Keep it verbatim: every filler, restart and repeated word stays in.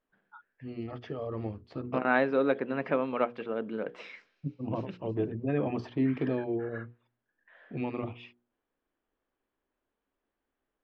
مم، رحتش الأهرامات تصدق؟ وانا عايز اقول لك ان انا كمان ما روحتش لغايه دلوقتي. يا نهار أبيض، إزاي نبقى مصريين كده و... وما نروحش؟